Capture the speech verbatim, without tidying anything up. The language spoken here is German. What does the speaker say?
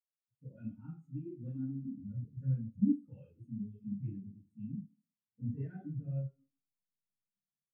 zu eurem Arzt geht, sondern äh, ich sage, ein Fußcall ist nur in Telemedizin. Und der über